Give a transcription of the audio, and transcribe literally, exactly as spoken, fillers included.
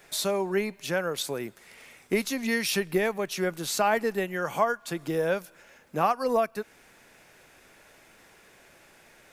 sow, reap generously. Each of you should give what you have decided in your heart to give, not reluctant.